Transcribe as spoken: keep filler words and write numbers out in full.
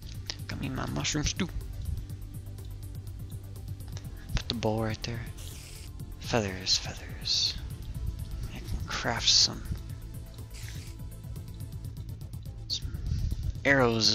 Got me my mushroom stew. Put the bowl right there. Feathers, feathers. I can craft some, some arrows